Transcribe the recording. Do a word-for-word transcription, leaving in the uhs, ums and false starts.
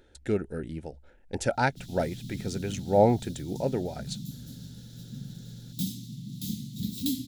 good or evil, and to act right because it is wrong to do otherwise.